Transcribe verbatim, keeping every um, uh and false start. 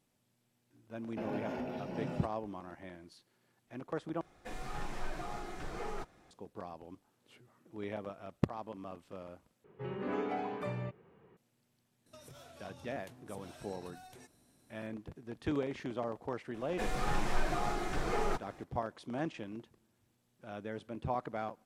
then we know we have a big problem on our hands. And of course, we don't have a fiscal problem. Sure. We have a, a problem of uh, uh, debt going forward. And the two issues are, of course, related. Doctor Parks mentioned uh, there's been talk about